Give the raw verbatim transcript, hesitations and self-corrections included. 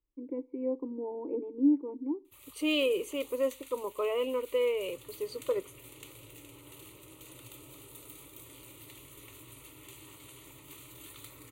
siempre han sido como enemigos, ¿no? Sí, sí, pues es que como Corea del Norte, pues es súper... Ex...